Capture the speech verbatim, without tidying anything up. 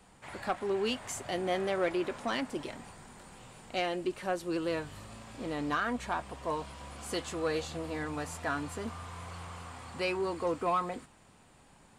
a couple of weeks, and then they're ready to plant again. And because we live in a non-tropical situation here in Wisconsin, they will go dormant